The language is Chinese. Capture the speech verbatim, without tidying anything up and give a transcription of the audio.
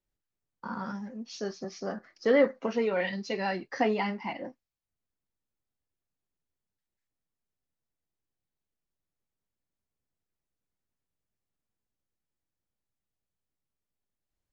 啊，是是是，绝对不是有人这个刻意安排的。